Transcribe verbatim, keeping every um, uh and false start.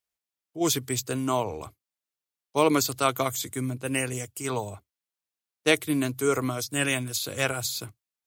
kuusi pilkku nolla. kolmesataakaksikymmentäneljä kiloa. Tekninen tyrmäys neljännessä erässä.